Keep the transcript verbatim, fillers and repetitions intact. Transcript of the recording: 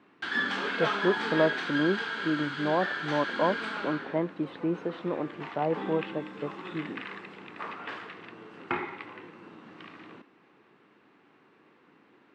Der Fluss verläuft zunächst gegen Nord-Nordost und trennt die Schlesischen und die Saybuscher des Südens.